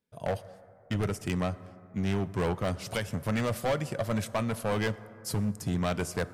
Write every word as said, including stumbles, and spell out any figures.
auch über das Thema Neo Broker sprechen. Von dem her freue dich auf eine spannende Folge zum Thema des Web